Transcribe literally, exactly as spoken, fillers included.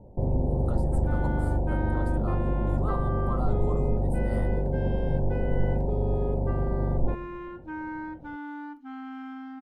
おかしいですけどやってましたが、今もっぱらゴルフですね。